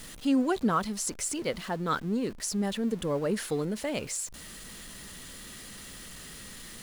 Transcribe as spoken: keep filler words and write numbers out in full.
He would not have succeeded had not Mewks met her in the doorway full in the face.